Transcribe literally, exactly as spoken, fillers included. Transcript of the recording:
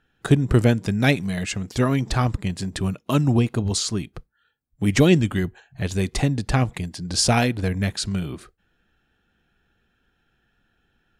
couldn't prevent the nightmares from throwing Tompkins into an unwakeable sleep. We join the group as they tend to Tompkins and decide their next move.